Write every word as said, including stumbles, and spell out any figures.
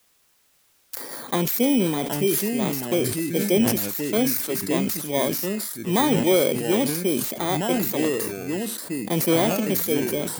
On seeing my tooth last week, the dentist's first response was, "My word, your teeth are excellent." And throughout the procedure,